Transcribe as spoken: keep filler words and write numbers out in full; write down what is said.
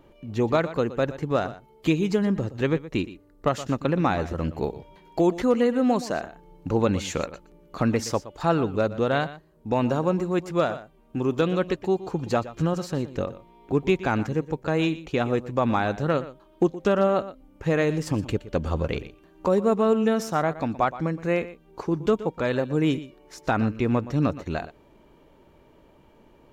जोगाड़ करिपारिथिबा केही जणे भद्र व्यक्ति प्रश्न कले मायाधर को कोठी ओल्हेबे मौसा? भुवनेश्वर। खंडे सफा लुगा द्वारा बंधाबंधी होइथिबा मृदंगटी को खूब जत्नर सहित गोटे कांधरे पकाई ठिया होइथिबा मायाधर उत्तर फेराइली संक्षिप्त भावरे। कहबा बाहुल्य सारा कंपार्टमेंट रे खुद पकाइला भली स्थानटीए मध्य नथिला।